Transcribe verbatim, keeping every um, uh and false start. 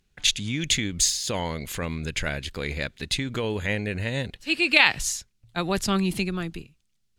YouTube's song from the Tragically Hip. The two go hand in hand. Take a guess at what song you think it might be.